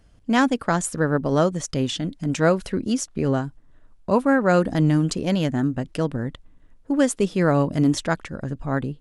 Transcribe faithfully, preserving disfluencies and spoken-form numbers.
Now they crossed the river below the station and drove through East Beulah, over a road unknown to any of them but Gilbert, who was the hero and instructor of the party.